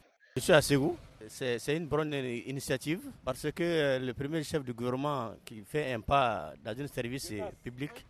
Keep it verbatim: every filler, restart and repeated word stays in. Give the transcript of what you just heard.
Je suis à Ségou. C'est, c'est une bonne initiative parce que le premier chef du gouvernement qui fait un pas dans un service public